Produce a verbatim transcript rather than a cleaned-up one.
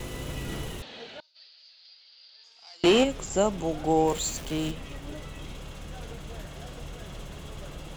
олег забугорский